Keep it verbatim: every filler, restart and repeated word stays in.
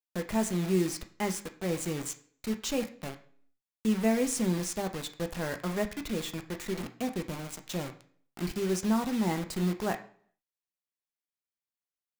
her cousin used, as the phrase is, to chaff her. He very soon established with her a reputation for treating everything as a joke, and he was not a man to neglect